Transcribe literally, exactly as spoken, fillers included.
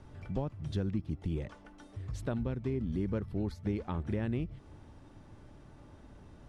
ਬਹੁਤ ਜਲਦੀ ਕੀਤੀ ਹੈ। ਸਤੰਬਰ ਦੇ ਲੇਬਰ ਫੋਰਸ ਦੇ ਆંકੜਿਆਂ ਨੇ